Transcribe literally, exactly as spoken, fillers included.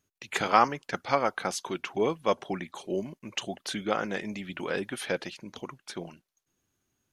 Die Keramik der Paracas-Kultur war polychrom und trug Züge einer individuell gefertigten Produktion.